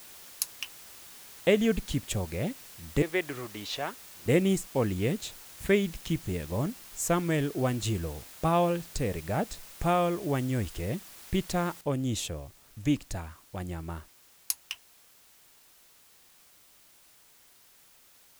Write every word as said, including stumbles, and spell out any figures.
Eliud Kipchoge, David Rudisha, Dennis Oliech, Faith Kipyegon, Samuel Wanjiru, Paul Terigat, Paul Wanyoike, Peter Onyisho, Victor Wanyama.